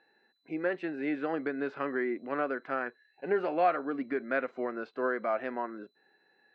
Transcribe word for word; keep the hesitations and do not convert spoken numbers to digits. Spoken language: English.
he mentions he's only been this hungry one other time. And there's a lot of really good metaphor in this story about him on his